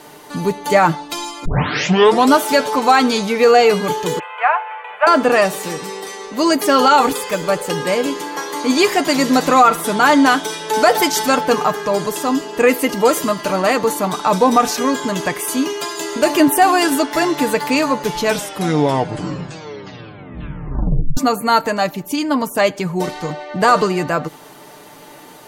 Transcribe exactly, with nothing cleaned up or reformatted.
Буття. Або на святкування ювілею гурту Буття за адресою вулиця Лаврська, двадцять дев'ять, їхати від метро Арсенальна двадцять четвертим автобусом, тридцять восьмим тролейбусом або маршрутним таксі до кінцевої зупинки за Києво-Печерською лаврою. Можна знати на офіційному сайті гурту дабл ю дабл ю дабл ю